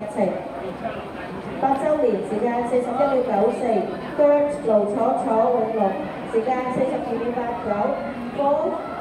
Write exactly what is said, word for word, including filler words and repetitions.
八周年時間四十一秒九四 ，Third 盧楚楚永樂時間四十二秒八九。